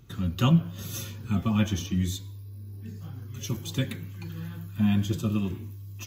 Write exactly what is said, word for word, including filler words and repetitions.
kind of done, uh, but I just use a chopstick and just a little